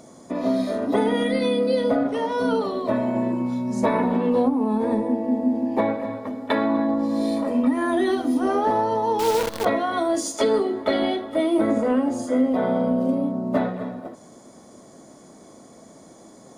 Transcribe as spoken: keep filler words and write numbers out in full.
letting you go, 'cause I'm gone. And out of all the stupid things I said,